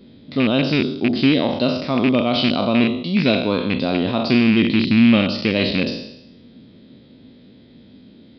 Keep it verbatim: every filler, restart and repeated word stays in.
Klon Einzel, okay, auch das kam überraschend, aber mit dieser Goldmedaille hatte nun wirklich niemand gerechnet.